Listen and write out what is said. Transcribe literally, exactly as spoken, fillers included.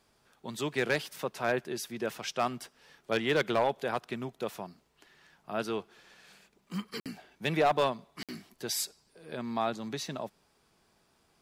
und so gerecht verteilt ist wie der Verstand, weil jeder glaubt, er hat genug davon. Also, wenn wir aber das mal so ein bisschen auf